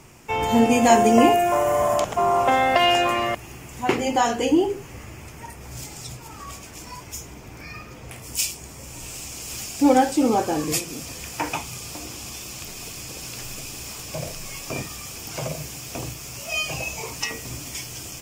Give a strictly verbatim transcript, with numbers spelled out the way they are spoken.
हल्दी डाल देंगे। हल्दी डालते ही थोड़ा चूरमा डाल देंगे।